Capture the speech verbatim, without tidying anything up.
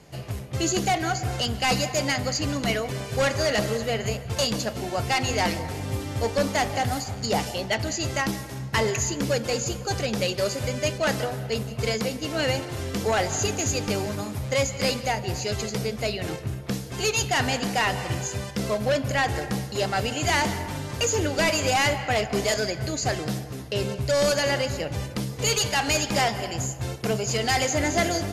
Visítanos en calle Tenango sin número, Puerto de la Cruz Verde, en Chapuhuacán, Hidalgo. O contáctanos y agenda tu cita al cincuenta y cinco, treinta y dos, setenta y cuatro, veintitrés veintinueve o al siete siete uno, tres treinta, dieciocho setenta y uno. Clínica Médica Ángeles, con buen trato y amabilidad, es el lugar ideal para el cuidado de tu salud en toda la región. Clínica Médica Ángeles, profesionales en la salud